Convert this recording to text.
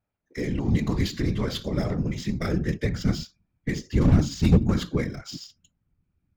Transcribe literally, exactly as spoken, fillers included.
El único distrito escolar municipal de Texas gestiona cinco escuelas.